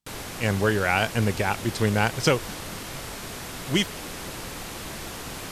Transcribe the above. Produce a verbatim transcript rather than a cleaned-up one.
and where you're at and the gap between that. So we